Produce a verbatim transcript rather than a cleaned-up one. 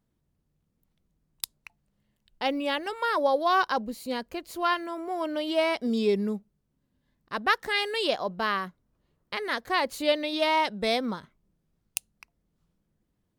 Anuanom a wɔwɔ abusua ketewa no mu no yɛ mmienu. Abakan no yɛ ɔbaa, ɛnna kaa akyire no yɛ barima.